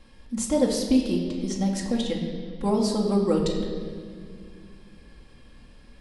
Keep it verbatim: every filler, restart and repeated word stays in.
Instead of speaking to his next question, Borlsover wrote it.